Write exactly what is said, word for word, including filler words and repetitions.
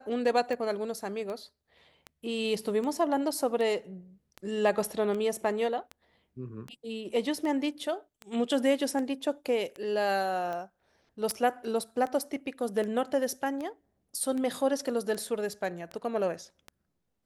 un debate con algunos amigos y estuvimos hablando sobre la gastronomía española Ujú. y ellos me han dicho, muchos de ellos han dicho que la- los, plat- los platos típicos del norte de España son mejores que los del sur de España. ¿Tú cómo lo ves?